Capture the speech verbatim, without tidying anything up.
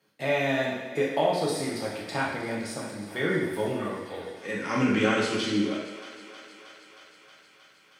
And it also seems like you're tapping into something very vulnerable. And I'm going to be honest with you.